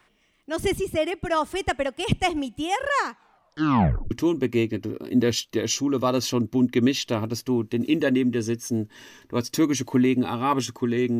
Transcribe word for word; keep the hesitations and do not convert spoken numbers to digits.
No sé si seré profeta, pero ¿qué? ¿Esta es mi tierra? Kulturen begegnet. In der, der Schule war das schon bunt gemischt. Da hattest du den Inder neben dir sitzen, du hattest türkische Kollegen, arabische Kollegen.